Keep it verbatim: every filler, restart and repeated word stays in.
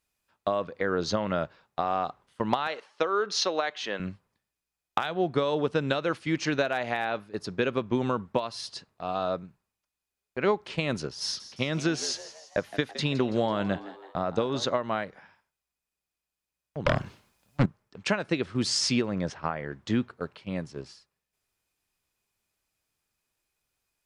of Arizona. Uh, for my third selection, I will go with another future that I have. It's a bit of a boomer bust. Um, I'm going to go Kansas. Kansas at fifteen to one. Uh, those are my... Hold on. I'm trying to think of whose ceiling is higher, Duke or Kansas.